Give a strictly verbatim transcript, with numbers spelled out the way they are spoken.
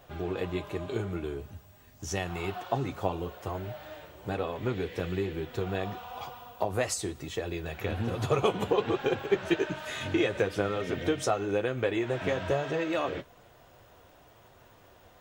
ból egyébként ömlő zenét alig hallottam, mert a mögöttem lévő tömeg a veszőt is elénekelte a darabból. Hihetetlen, az több százezer ember énekelte, de ja,